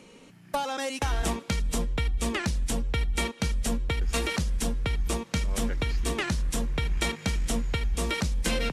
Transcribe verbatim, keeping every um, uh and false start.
Palamericano.